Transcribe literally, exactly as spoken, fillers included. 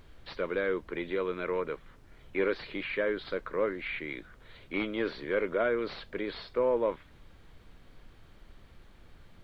вставляю пределы народов, и расхищаю сокровища их, и низвергаю с престолов